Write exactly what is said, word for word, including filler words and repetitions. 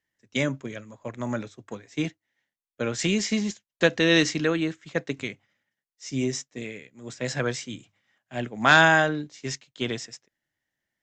este tiempo y a lo mejor no me lo supo decir. Pero sí, sí, sí, traté de decirle, oye, fíjate que si este, me gustaría saber si hay algo mal, si es que quieres este,